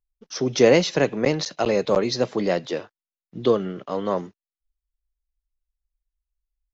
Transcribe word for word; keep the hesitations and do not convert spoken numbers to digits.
Suggereix fragments aleatoris de fullatge, d'on el nom.